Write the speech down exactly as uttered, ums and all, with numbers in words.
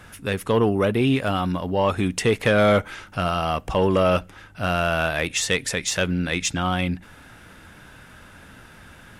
they've got already, um, a Wahoo ticker, uh, Polar, uh, H six, H seven, H nine.